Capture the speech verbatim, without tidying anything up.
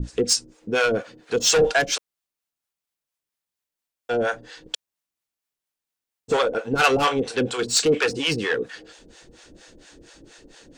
it's the the salt actually uh, so not allowing it to them to escape as easier.